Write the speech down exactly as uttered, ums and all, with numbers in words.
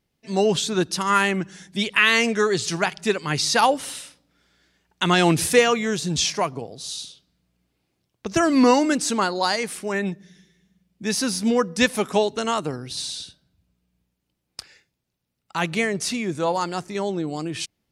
Most of the time, the anger is directed at myself and my own failures and struggles. But there are moments in my life when this is more difficult than others. I guarantee you, though, I'm not the only one who struggles.